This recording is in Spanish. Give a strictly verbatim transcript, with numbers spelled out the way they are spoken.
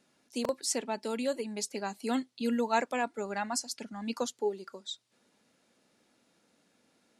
Activo observatorio de investigación y un lugar para programas astronómicos públicos.